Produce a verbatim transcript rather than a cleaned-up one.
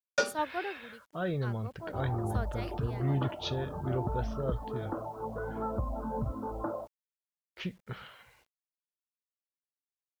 Aynı mantık, aynı mantıkta. Büyüdükçe bürokrasi artıyor. Ki